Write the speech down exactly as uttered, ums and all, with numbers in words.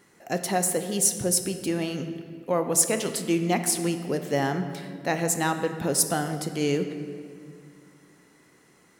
a test that he's supposed to be doing or was scheduled to do next week with them that has now been postponed to do.